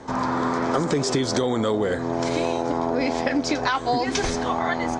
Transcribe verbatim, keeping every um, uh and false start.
I don't think Steve's going nowhere. We fed him two apples. He has a scar on his